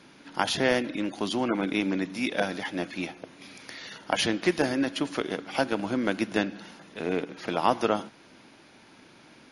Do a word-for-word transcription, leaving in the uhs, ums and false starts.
عشان ينقذونا من ايه؟ من الضيقة اللي احنا فيها. عشان كده هنا تشوف حاجة مهمة جدا في العذراء،